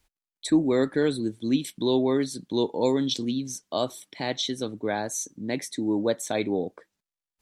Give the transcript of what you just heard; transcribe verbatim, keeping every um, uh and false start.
Two workers with leaf blowers blow orange leaves off patches of grass next to a wet sidewalk.